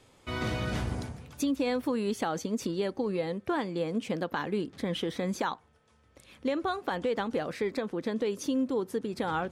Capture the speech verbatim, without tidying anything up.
今天赋予小型企业雇员断联权的法律正式生效。联邦反对党表示，政府针对轻度自闭症儿